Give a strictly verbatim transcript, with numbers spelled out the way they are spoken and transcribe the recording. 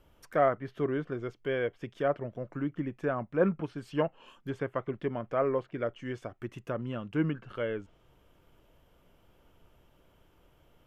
Oscar Pistorius, les experts psychiatres ont conclu qu'il était en pleine possession de ses facultés mentales lorsqu'il a tué sa petite amie en deux mille treize.